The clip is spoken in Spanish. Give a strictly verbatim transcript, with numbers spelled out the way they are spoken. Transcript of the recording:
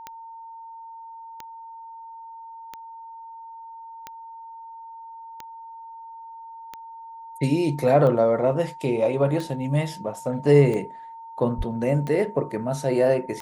Sí, claro, la verdad es que hay varios animes bastante contundentes porque más allá de que